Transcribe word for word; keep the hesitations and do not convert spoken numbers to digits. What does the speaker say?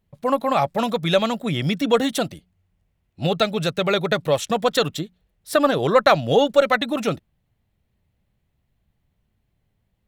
ଆପଣ କ'ଣ ଆପଣଙ୍କ ପିଲାମାନଙ୍କୁ ଏମିତି ବଢ଼େଇଚନ୍ତି? ମୁଁ ତାଙ୍କୁ ଯେତେବେଳେ ଗୋଟେ ପ୍ରଶ୍ନ ପଚାରୁଚି, ସେମାନେ ଓଲଟା ମୋ ଉପରେ ପାଟି କରୁଚନ୍ତି!